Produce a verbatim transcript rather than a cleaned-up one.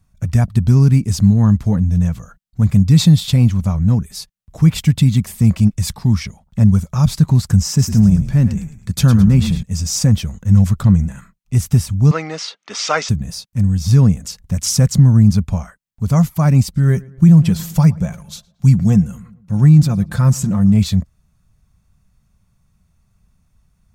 Adaptability is more important than ever. When conditions change without notice, quick strategic thinking is crucial. And with obstacles consistently impending, determination is essential in overcoming them. It's this willingness, decisiveness, and resilience that sets Marines apart. With our fighting spirit, we don't just fight battles, we win them. Marines are the constant our nation